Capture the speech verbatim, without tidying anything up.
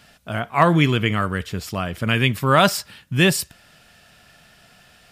Uh, are we living our richest life? And I think for us, this